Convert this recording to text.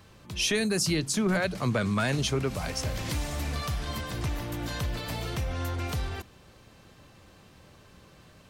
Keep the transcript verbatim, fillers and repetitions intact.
Schön, dass ihr zuhört und bei meiner Show dabei seid.